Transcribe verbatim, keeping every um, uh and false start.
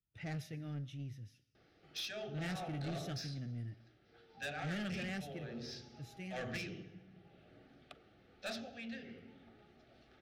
passing on Jesus. Show I'm going to ask you to do something in a minute. That our and then I'm going to ask you to, to stand are real. That's what we do.